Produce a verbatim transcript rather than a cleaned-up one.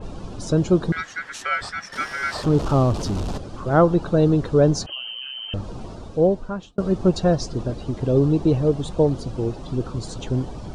Central Communist Party, proudly claiming Kerensky, all passionately protested that he could only be held responsible to the constituent